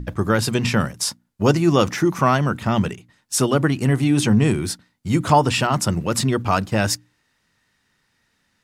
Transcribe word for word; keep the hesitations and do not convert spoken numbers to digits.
At Progressive Insurance, whether you love true crime or comedy, celebrity interviews or news, you call the shots on what's in your podcast.